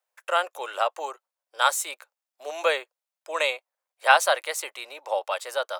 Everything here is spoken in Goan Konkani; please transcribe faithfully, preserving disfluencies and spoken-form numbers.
उपरांत कोल्हापूर, नासीक, मुंबय, पुणे ह्या सारक्या सिटींनी भोंवपाचें जाता.